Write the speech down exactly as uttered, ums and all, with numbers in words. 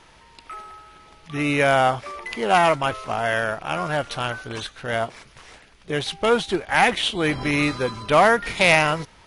The, uh, get out of my fire. I don't have time for this crap. They're supposed to actually be the dark hands